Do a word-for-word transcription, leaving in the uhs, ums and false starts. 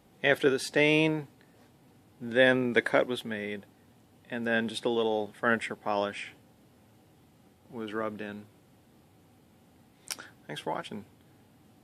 After the stain, then the cut was made, and then just a little furniture polish was rubbed in. Thanks for watching.